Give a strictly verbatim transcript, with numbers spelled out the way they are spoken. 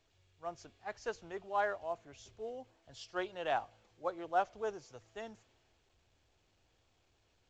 run some excess MIG wire off your spool, and straighten it out. What you're left with is the thin